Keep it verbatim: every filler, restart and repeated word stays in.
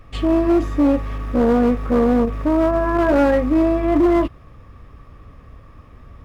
Ой, какая